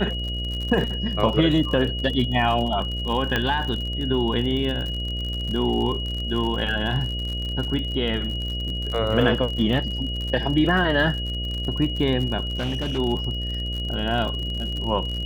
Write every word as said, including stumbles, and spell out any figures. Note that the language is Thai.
ของพี่นี่จะจะอีกแนวแบบโอ้แต่ล่าสุดที่ดูไอ้นี่ดูดูอะไรนะสควิดเกมเป็นหนังเกาหลีนะแต่ทำดีมากเลยนะสควิดเกมแบบตอนนั้นก็ดูอะไรนะแบบ